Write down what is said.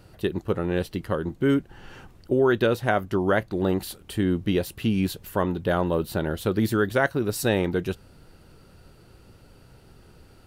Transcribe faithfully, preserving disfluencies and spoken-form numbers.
didn't put on an S D card and boot, or it does have direct links to B S Ps from the download center. So these are exactly the same. They're just